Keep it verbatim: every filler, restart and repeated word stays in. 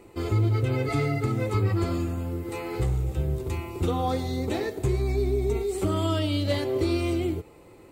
Soy de ti, soy de ti.